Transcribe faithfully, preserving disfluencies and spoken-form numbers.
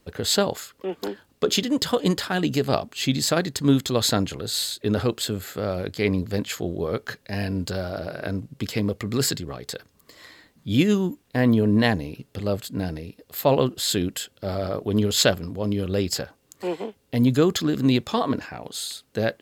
like herself. Mm-hmm. But she didn't t- entirely give up. She decided to move to Los Angeles in the hopes of uh, gaining vengeful work and uh, and became a publicity writer. You and your nanny, beloved nanny, followed suit uh, when you were seven, one year later. Mm-hmm. And you go to live in the apartment house that